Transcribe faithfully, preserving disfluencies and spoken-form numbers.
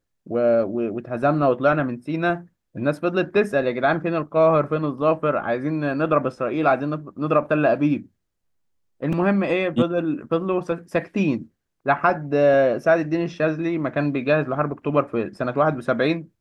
و... و... واتهزمنا وطلعنا من سينا، الناس فضلت تسأل يا جدعان فين القاهر، فين الظافر، عايزين نضرب إسرائيل، عايزين نضرب تل أبيب. المهم ايه، فضل فضلوا سا- ساكتين لحد آه، سعد الدين الشاذلي ما كان بيجهز لحرب اكتوبر في سنة واحد وسبعين.